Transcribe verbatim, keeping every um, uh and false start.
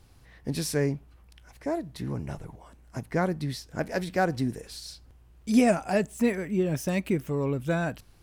and just say, I've got to do another one. I've got to do, I've, I've just got to do this. Yeah, I think, you know, thank you for all of that.